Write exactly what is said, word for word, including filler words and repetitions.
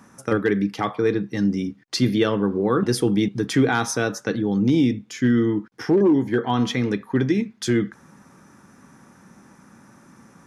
that are going to be calculated in the T V L reward. This will be the two assets that you will need to prove your on-chain liquidity to